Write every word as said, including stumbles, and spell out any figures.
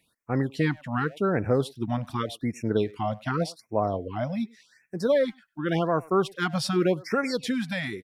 I'm your camp director and host of the One Clap Speech and Debate podcast, Lyle Wiley. And today, we're going to have our first episode of Trivia Tuesday,